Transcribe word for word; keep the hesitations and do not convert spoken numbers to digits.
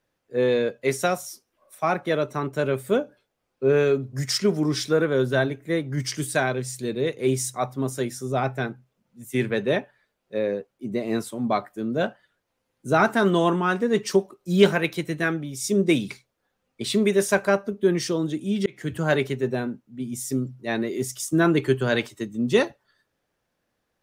e, esas fark yaratan tarafı e, güçlü vuruşları ve özellikle güçlü servisleri. Ace atma sayısı zaten zirvede. E, de en son baktığımda. Zaten normalde de çok iyi hareket eden bir isim değil. E şimdi bir de sakatlık dönüşü olunca iyice kötü hareket eden bir isim, yani eskisinden de kötü hareket edince